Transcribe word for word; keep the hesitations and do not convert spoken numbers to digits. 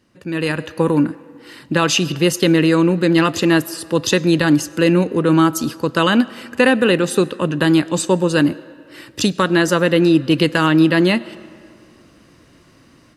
miliard korun. Dalších dvě stě milionů by měla přinést spotřební daň z plynu u domácích kotelen, které byly dosud od daně osvobozeny. Případné zavedení digitální daně